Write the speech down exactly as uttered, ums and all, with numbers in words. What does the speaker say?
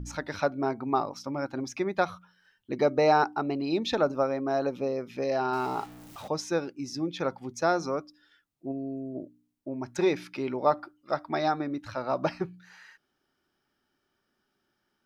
משחק אחד מהגמר. זאת אומרת, אני מסכים איתך לגבי המניעים של הדברים האלה, והחוסר איזון של הקבוצה הזאת, הוא, הוא מטריף, כאילו רק, רק מיאמי מתחרה בהם.